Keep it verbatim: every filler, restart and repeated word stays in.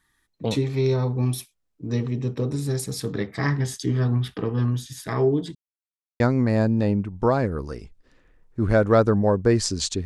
Bom, Tive alguns, devido a todas essas sobrecargas, tive alguns problemas de saúde. A young man named Brierly, who had rather more bases to